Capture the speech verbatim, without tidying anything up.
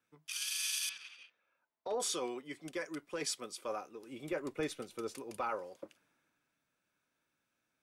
Also, you can get replacements for that little. You can get replacements for this little barrel.